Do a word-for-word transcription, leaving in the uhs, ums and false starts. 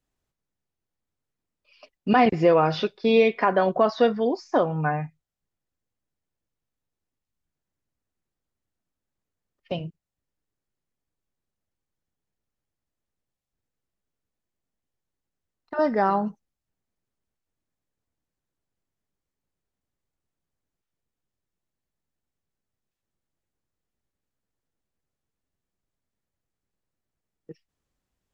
Mas eu acho que cada um com a sua evolução, né? Sim. Que legal.